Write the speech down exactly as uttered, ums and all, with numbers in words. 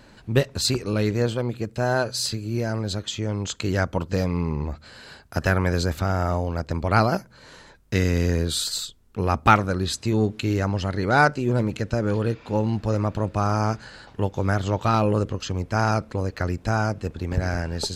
Bé, sí, la idea és una miqueta seguir amb les accions que ja portem a terme des de fa una temporada. És la part de l'estiu que ja ens ha arribat i una miqueta veure com podem apropar el comerç local, lo de proximitat, lo de qualitat, de primera necessitat,